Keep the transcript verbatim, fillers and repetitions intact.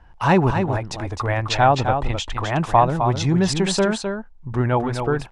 I wouldn't like to be the grandchild of a pinched grandfather, would you, Mister Sir? Bruno whispered.